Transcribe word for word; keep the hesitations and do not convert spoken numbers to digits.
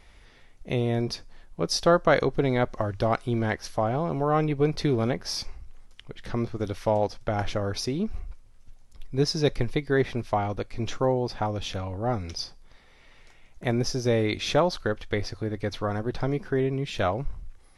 And let's start by opening up our .emacs file, and we're on Ubuntu Linux, which comes with a default bash R C. This is a configuration file that controls how the shell runs. And this is a shell script basically that gets run every time you create a new shell.